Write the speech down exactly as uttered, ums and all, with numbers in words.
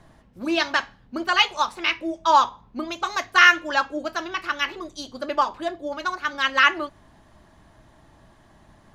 เวียงแบบมึงจะไล่กูออกใช่ไหมกูออกมึงไม่ต้องมาจ้างกูแล้วกูก็จะไม่มาทำงานให้มึงอีกกูจะไปบอกเพื่อนกูไม่ต้องทำงานร้านมึง